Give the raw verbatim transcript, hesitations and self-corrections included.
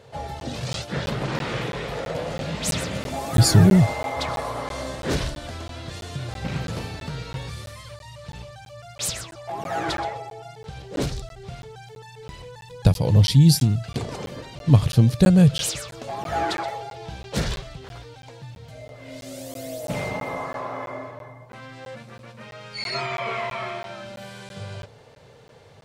Wieso? Darf auch noch schießen. Macht fünf Damage.